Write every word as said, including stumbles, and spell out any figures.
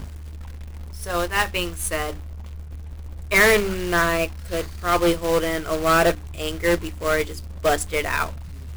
So with that being said, Aaron and I could probably hold in a lot of anger before I just busted out.